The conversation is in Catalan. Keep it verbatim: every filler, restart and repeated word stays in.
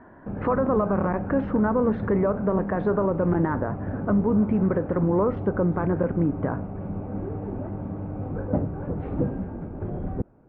Fora de la barraca sonava l'esquellot de la casa de la Demanada, amb un timbre tremolós de campana d'ermita.